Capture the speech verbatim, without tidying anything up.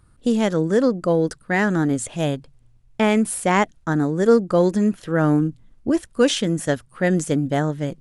He had a little gold crown on his head and sat on a little golden throne with cushions of crimson velvet.